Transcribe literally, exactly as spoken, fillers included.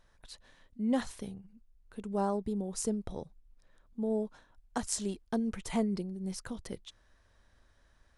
Nothing could well be more simple, more utterly unpretending than this cottage.